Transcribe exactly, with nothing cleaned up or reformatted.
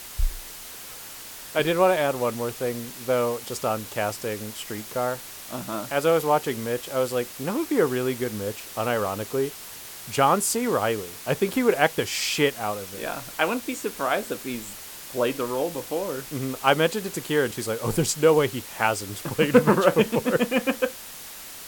I did want to add one more thing, though, just on casting Streetcar. Uh-huh. As I was watching Mitch, I was like, you know who would be a really good Mitch, unironically? John C. Reilly. I think he would act the shit out of it. Yeah, I wouldn't be surprised if he's played the role before. Mm-hmm. I mentioned it to Kira, and she's like, oh, there's no way he hasn't played Mitch before.